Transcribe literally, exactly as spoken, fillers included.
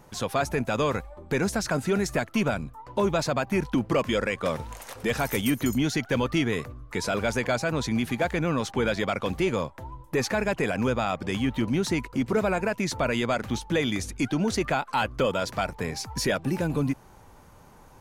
El sofá es tentador, pero estas canciones te activan. Hoy vas a batir tu propio récord. Deja que YouTube Music te motive. Que salgas de casa no significa que no nos puedas llevar contigo. Descárgate la nueva app de YouTube Music y pruébala gratis para llevar tus playlists y tu música a todas partes. Se aplican condiciones.